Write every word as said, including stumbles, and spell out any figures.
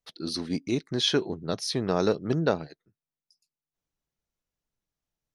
sowie ethnische und nationale Minderheiten.